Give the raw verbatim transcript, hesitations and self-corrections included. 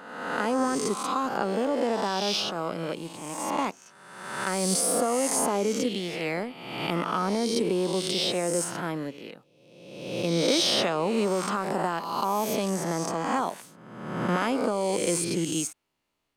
I want to talk a little bit about our show and what you can expect. I am so excited to be here and honored to be able to share this time with you. In this show, we will talk about all things mental health. My goal is to